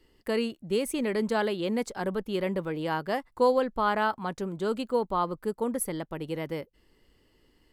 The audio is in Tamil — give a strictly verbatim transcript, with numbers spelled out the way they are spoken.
கரி தேசிய நெடுஞ்சாலை என் எச் அறுபத்தி இரண்டு வழியாக கோவல்பாரா மற்றும் ஜோகிகோபாவுக்கு கொண்டு செல்லப்படுகிறது.